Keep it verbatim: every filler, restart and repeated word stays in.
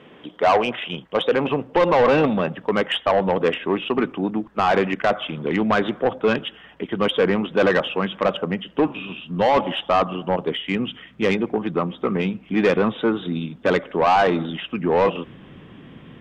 enfim. Nós teremos um panorama de como é que está o Nordeste hoje, sobretudo na área de Caatinga. E o mais importante é que nós teremos delegações praticamente de todos os nove estados nordestinos e ainda convidamos também lideranças e intelectuais, estudiosos